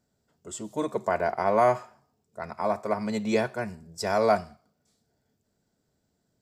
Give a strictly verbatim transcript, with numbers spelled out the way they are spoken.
Bersyukur kepada Allah karena Allah telah menyediakan jalan